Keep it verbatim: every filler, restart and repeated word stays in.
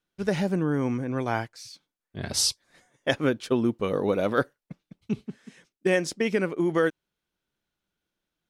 to the heaven room and relax. Yes. Have a chalupa or whatever. And speaking of Uber,